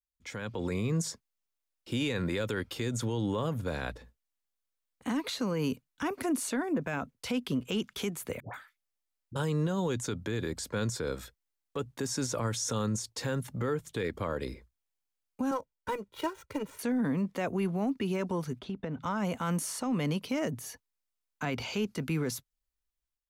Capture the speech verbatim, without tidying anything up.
Trampolines? He and the other kids will love that. Actually, I'm concerned about taking eight kids there. I know it's a bit expensive, but this is our son's tenth birthday party. Well, I'm just concerned that we won't be able to keep an eye on so many kids. I'd hate to be responsible.